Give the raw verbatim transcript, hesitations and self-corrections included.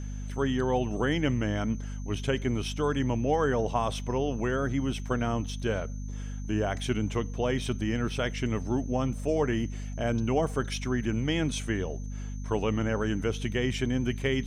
Three-year-old Raina Man was taken to Sturdy Memorial Hospital where he was pronounced dead. The accident took place at the intersection of Route one forty and Norfolk Street in Mansfield. Preliminary investigation indicates